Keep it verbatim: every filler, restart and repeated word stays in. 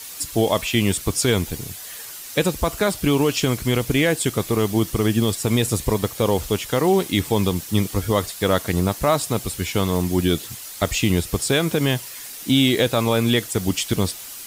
по общению с пациентами. Этот подкаст приурочен к мероприятию, которое будет проведено совместно с продокторов точка ру и фондом профилактики рака «Не напрасно», посвященным он будет общению с пациентами. И эта онлайн-лекция будет четырнадцатого